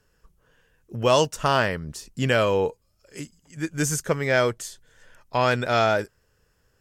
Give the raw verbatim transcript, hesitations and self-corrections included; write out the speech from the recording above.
well-timed. You know, this is coming out on uh,